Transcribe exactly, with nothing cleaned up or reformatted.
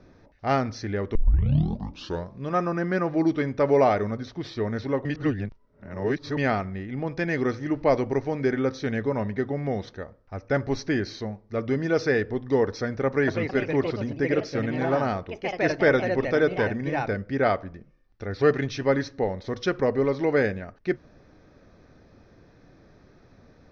Anzi, le autorità non hanno nemmeno voluto intavolare una discussione sulla questione. Nei nuovissimi anni il Montenegro ha sviluppato profonde relazioni economiche con Mosca. Al tempo stesso, dal duemilasei Podgorica ha intrapreso un percorso di integrazione nella NATO che spera di portare a termine in tempi rapidi. Tra i suoi principali sponsor c'è proprio la Slovenia, che